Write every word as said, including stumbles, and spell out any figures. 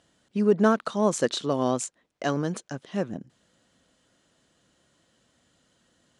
You would not call such laws elements of heaven.